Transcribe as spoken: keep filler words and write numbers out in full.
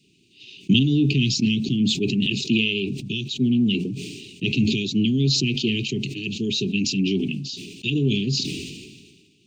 Montelukast now comes with an F D A box warning label that can cause neuropsychiatric adverse events in juveniles. Otherwise,